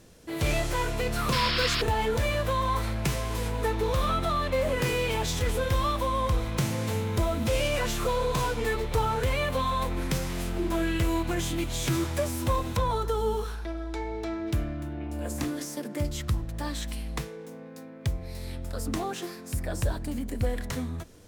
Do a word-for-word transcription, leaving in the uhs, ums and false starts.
Вітер підхопиш крайливо, тепло обігрієш і знову повієш холодним поривом, бо любиш відчути свободу. Вразливе сердечко пташки, хто зможе сказати відверто.